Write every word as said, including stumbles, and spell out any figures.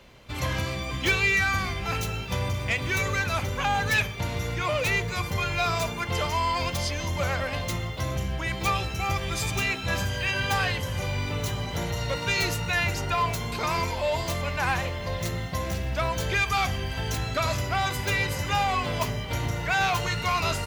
You're young and you're in a hurry. You're eager for love, but don't you worry. We both want the sweetness in life, but these things don't come overnight. Don't give up, 'cause love seems slow. Girl, we're gonna